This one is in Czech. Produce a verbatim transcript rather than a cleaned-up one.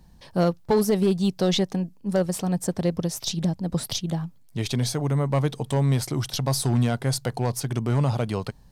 Pouze vědí to, že ten velvyslanec se tady bude střídat nebo střídá. Ještě než se budeme bavit o tom, jestli už třeba jsou nějaké spekulace, kdo by ho nahradil, tak